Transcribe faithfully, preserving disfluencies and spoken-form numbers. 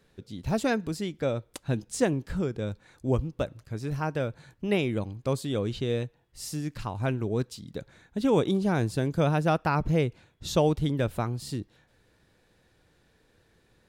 它虽然不是一个很正课的文本，可是它的内容都是有一些思考和逻辑的，而且我印象很深刻，它是要搭配收听的方式。